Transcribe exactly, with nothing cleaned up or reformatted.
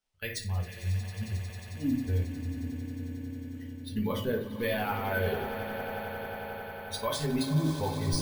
rigtig meget. Mm. Øh. Så det må også være, være øh, jeg skal også have en vis mulighed for at